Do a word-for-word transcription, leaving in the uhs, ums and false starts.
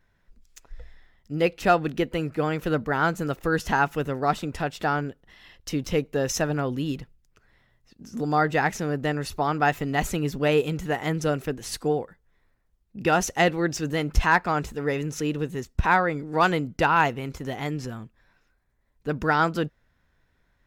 Nick Chubb would get things going for the Browns in the first half with a rushing touchdown to take the seven oh lead. Lamar Jackson would then respond by finessing his way into the end zone for the score. Gus Edwards would then tack on to the Ravens' lead with his powering run and dive into the end zone. The Browns would